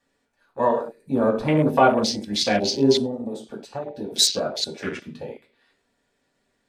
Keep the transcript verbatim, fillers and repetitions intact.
Well, you know, obtaining a five oh one c three status is one of the most protective steps a church can take.